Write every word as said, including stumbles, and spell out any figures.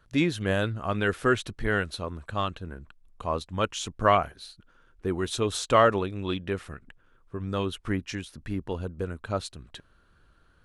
These men, on their first appearance on the continent, caused much surprise. They were so startlingly different from those preachers the people had been accustomed to.